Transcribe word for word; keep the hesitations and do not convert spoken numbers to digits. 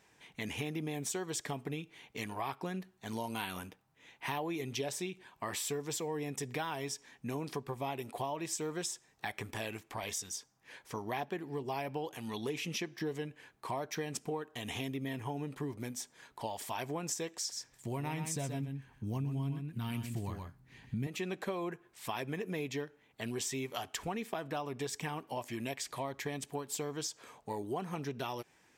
and handyman service company in Rockland and Long Island. Howie and Jesse are service-oriented guys known for providing quality service at competitive prices. For rapid, reliable, and relationship-driven car transport and handyman home improvements, call five one six, four nine seven, one one nine four. Mention the code five minute major and receive a twenty-five dollars discount off your next car transport service or one hundred dollars